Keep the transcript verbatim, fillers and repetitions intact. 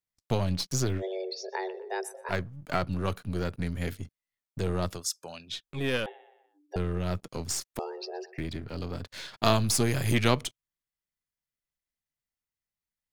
Sponge. This is a, I, that's, I, I'm rocking with that name heavy. The Wrath of Sponge. Yeah. The Wrath of Sponge. That's creative. I love that. Um. So yeah, he dropped